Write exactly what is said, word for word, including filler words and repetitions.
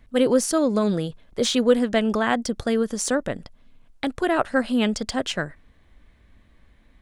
but it was so lonely that she would have been glad to play with a serpent, and put out her hand to touch her.